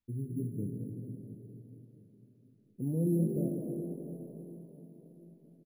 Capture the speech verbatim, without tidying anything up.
كثير جدا. المهم